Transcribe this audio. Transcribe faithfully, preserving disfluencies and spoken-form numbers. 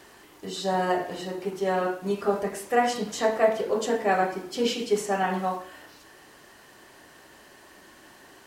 že, že keď niekoho tak strašne čakáte, očakávate, tešíte sa na neho,